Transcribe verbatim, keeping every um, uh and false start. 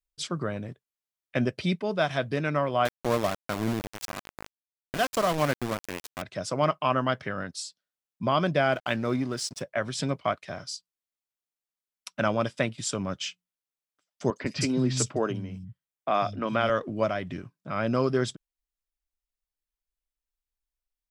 for granted. And the people that have been in our life for a lifetime, we need to talk. And that's what I want to do on today's podcast. I want to honor my parents. Mom and Dad, I know you listen to every single podcast. And I want to thank you so much for continually supporting me, uh, no matter what I do. Now, I know there's